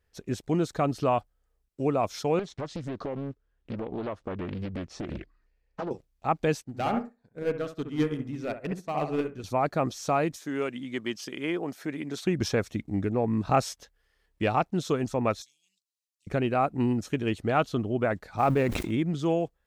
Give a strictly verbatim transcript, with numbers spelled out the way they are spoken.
ist Bundeskanzler Olaf Scholz. Herzlich willkommen, lieber Olaf, bei der I G B C. Hallo. Hab besten Dank, dass du dir in dieser Endphase des Wahlkampfs Zeit für die I G B C E und für die Industriebeschäftigten genommen hast. Wir hatten zur Information die Kandidaten Friedrich Merz und Robert Habeck ebenso